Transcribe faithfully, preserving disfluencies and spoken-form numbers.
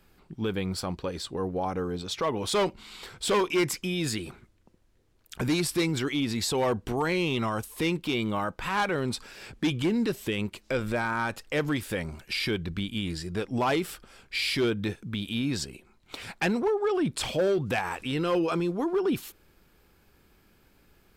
living someplace where water is a struggle. So, so it's easy. These things are easy. So our brain, our thinking, our patterns begin to think that everything should be easy, that life should be easy. And we're really told that, you know, I mean, we're really